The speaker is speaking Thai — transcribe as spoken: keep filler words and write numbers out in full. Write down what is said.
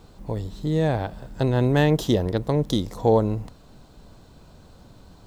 โหยเหี้ยอันนั้นแม่งเขียนกันต้องกี่คน